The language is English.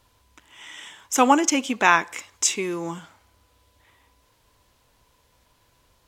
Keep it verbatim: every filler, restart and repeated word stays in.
So I want to take you back to